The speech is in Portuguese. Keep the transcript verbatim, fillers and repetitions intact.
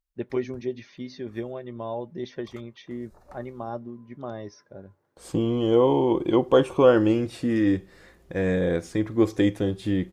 depois de um dia difícil, ver um animal deixa a gente animado demais, cara. Sim, eu, eu particularmente é, sempre gostei tanto de